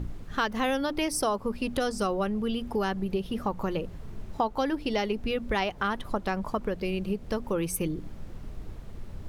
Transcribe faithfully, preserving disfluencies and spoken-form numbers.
সাধাৰণতে স্বঘোষিত যৱন বুলি কোৱা বিদেশীসকলে সকলো শিলালিপিৰ প্ৰায় আঠ শতাংশ প্ৰতিনিধিত্ব কৰিছিল।